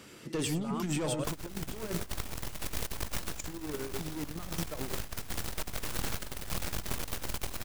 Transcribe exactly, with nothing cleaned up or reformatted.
Aux États-Unis, plusieurs entreprises, dont la il est mardi, pardon.